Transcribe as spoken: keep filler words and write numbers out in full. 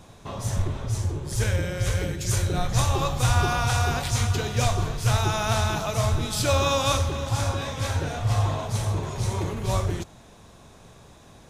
ذکر لبا وقتی که یا زهرا میشد